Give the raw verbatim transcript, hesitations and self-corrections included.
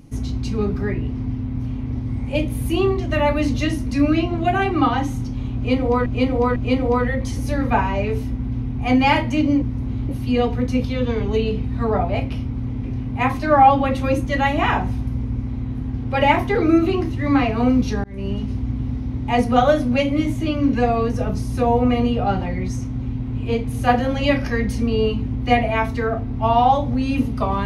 to agree. It seemed that I was just doing what I must in order, in order, in order to survive, and that didn't feel particularly heroic. After all, what choice did I have? But after moving through my own journey, as well as witnessing those of so many others, it suddenly occurred to me that after all we've gone